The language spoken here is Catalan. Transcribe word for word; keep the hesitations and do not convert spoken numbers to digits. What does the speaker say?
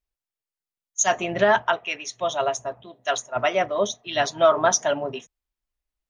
S'atindrà al que disposa l'Estatut dels Treballadors i les normes que el modifiquen.